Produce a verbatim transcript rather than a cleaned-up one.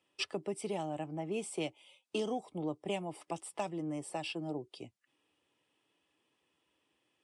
Девушка потеряла равновесие и рухнула прямо в подставленные Сашины руки.